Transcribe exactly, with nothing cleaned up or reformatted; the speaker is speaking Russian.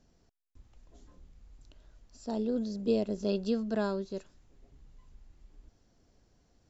салют сбер зайди в браузер